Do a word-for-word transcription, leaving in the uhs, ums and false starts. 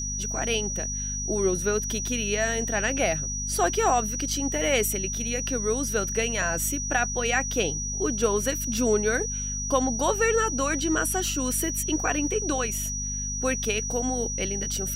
de quarenta. O Roosevelt que queria entrar na guerra. Só que óbvio que tinha interesse. Ele queria que o Roosevelt ganhasse para apoiar quem? O Joseph Júnior como governador de Massachusetts em quarenta e dois. Porque como ele ainda tinha um